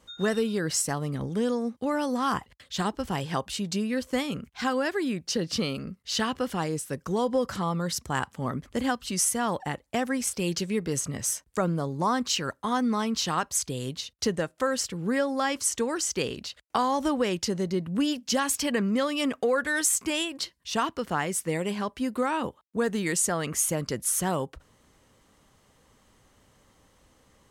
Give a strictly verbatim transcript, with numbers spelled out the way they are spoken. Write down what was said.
Whether you're selling a little or a lot, Shopify helps you do your thing, however you cha-ching. Shopify is the global commerce platform that helps you sell at every stage of your business. From the launch your online shop stage to the first real-life store stage, all the way to the did we just hit a million orders stage. Shopify's there to help you grow. Whether you're selling scented soap